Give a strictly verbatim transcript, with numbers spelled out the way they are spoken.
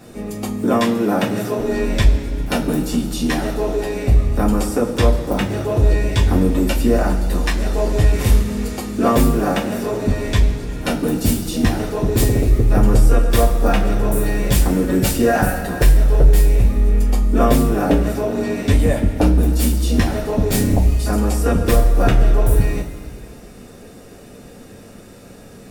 Long life, I go G G. I'm a sub proper, I'm a de fear actor. Long life, I go G G. I'm a sub proper, I'm a de fear actor. Long life, yeah, I go G G. I'm a sub proper.